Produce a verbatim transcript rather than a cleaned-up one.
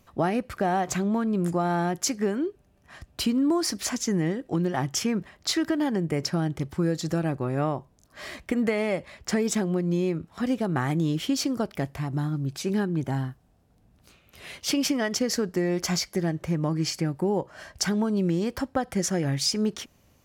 와이프가 장모님과 찍은 뒷모습 사진을 오늘 아침 출근하는데 저한테 보여주더라고요. 근데 저희 장모님 허리가 많이 휘신 것 같아 마음이 찡합니다. 싱싱한 채소들 자식들한테 먹이시려고 장모님이 텃밭에서 열심히 키...